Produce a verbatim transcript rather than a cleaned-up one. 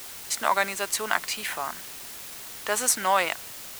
in der Organisation aktiv waren. Das ist neu.